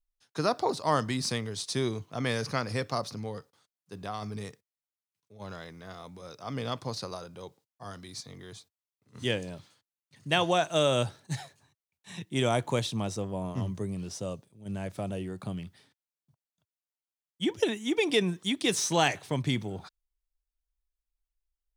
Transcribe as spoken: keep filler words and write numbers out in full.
Because I post R and B singers too. I mean, it's kind of hip hop's the more the dominant one right now. But I mean, I post a lot of dope R and B singers. Yeah, yeah. Now, what? Uh, you know, I questioned myself on, mm. on bringing this up when I found out you were coming. You've been you've been getting you get slack from people.